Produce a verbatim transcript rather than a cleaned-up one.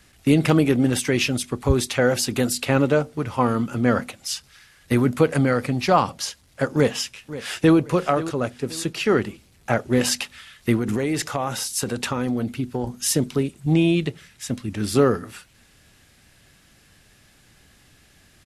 The incoming administration's proposed tariffs against Canada would harm Americans. They would put American jobs at risk. They would put our collective security at risk. They would raise costs at a time when people simply need, simply deserve